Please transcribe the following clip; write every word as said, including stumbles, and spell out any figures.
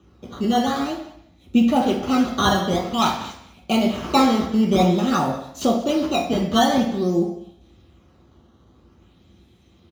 You know why? Because it comes out of their hearts and it's coming through their mouth. So things that they're going through